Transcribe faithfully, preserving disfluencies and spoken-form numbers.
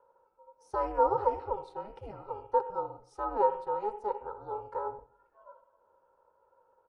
細佬喺洪水橋洪德路收養咗一隻流浪狗。